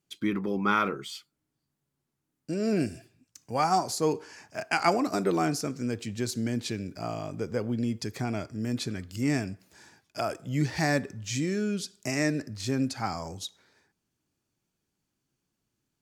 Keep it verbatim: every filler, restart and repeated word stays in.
disputable matters. Mm. Wow. So I, I want to underline something that you just mentioned uh, that, that we need to kind of mention again. Uh, you had Jews and Gentiles